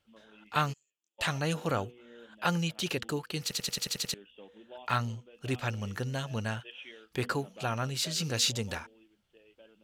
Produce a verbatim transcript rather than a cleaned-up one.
आं थांनाय हराव आंनि टिकेटखौ केनसेल आं रिफान्ड मोनगोन ना मोना बेखौ लानानैसो जिंगा सिदों दा।